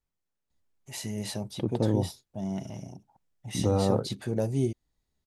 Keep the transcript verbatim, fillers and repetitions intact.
Et c'est, c'est un petit peu totalement. triste, mais mais c'est, c'est un Bah, petit peu la vie.